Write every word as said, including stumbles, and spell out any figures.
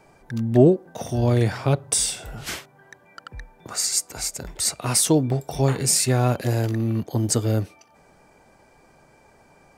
Bokroy hat... Was ist das denn? Ach so, Bokroy ist ja ähm, unsere...